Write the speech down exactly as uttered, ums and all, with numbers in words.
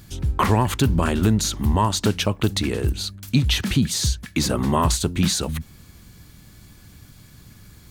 Crafted by Lindt's master chocolatiers, each piece is a masterpiece of